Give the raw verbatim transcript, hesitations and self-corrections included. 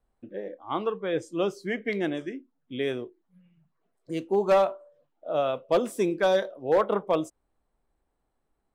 అంటే ఆంధ్రప్రదేశ్లో స్వీపింగ్ అనేది లేదు. ఎక్కువగా పల్స్ ఇంకా ఓటర్ పల్స్